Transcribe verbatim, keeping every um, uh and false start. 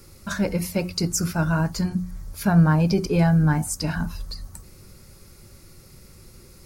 Effekte zu verraten, vermeidet er meisterhaft.